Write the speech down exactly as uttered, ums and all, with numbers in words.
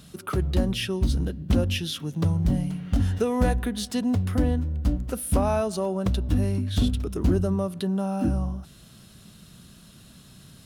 with credentials and a duchess with no name. The records didn't print, the files all went to paste, but the rhythm of denial